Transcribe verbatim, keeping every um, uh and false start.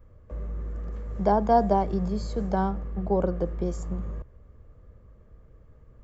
да да да иди сюда города песня